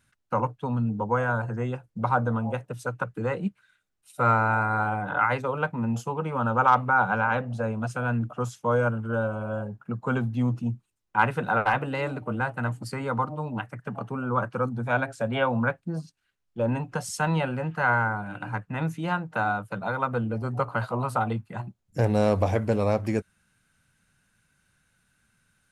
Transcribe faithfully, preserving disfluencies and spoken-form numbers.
طلبته من بابايا هدية بعد ما نجحت في ستة ابتدائي. فعايز أقول لك من صغري وأنا بلعب بقى ألعاب زي مثلا كروس فاير، كول أوف ديوتي. عارف الألعاب اللي هي اللي كلها تنافسية برضو، محتاج تبقى طول الوقت رد فعلك سريع ومركز، لأن أنت الثانية اللي أنت هتنام فيها أنت في الأغلب اللي ضدك هيخلص عليك يعني. انا بحب الالعاب دي جدا.